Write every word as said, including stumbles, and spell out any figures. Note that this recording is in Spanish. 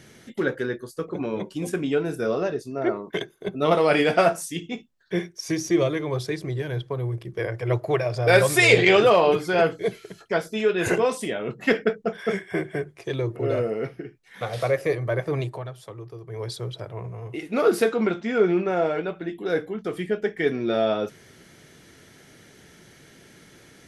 película que le costó como quince millones de dólares, una, una barbaridad así. Sí, sí, vale como seis millones, pone Wikipedia. Qué locura, o sea, ¿dónde? Sí, digo, no, o sea, Castillo de Escocia. Qué locura. Uh, no, me parece, me parece un icono absoluto de mi hueso, o sea, no, no. Y, no, se ha convertido en una, una película de culto. Fíjate que en las